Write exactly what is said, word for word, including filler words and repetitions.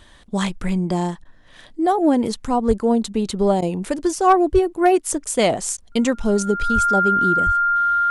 Why, Brenda, no one is probably going to be to blame, for the bazaar will be a great success, interposed the peace-loving Edith.